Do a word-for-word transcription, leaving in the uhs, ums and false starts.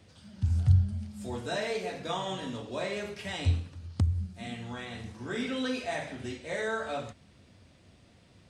For they have gone in the way of Cain, and ran greedily after the error of